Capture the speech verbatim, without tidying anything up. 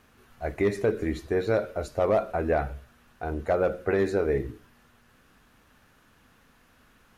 Aquesta tristesa estava allà, en cada presa d'ell.